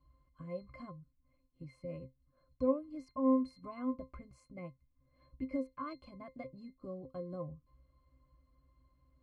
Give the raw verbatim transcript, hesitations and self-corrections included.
"I am come," he said, throwing his arms round the prince's neck, "because I cannot let you go alone."